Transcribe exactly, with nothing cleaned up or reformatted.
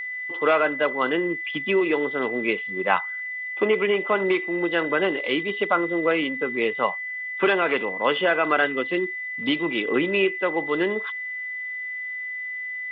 돌아간다고 하는 비디오 영상을 공개했습니다. 토니 블링컨 미 국무장관은 에이비씨 방송과의 인터뷰에서 불행하게도 러시아가 말한 것은 미국이 의미 있다고 보는